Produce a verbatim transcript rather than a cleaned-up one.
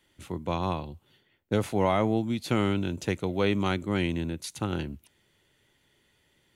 for Baal. Therefore I will return and take away my grain in its time.